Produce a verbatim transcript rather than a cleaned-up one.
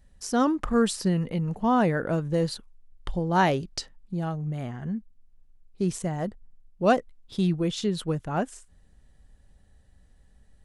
Some person inquired of this polite young man, he said, what he wishes with us.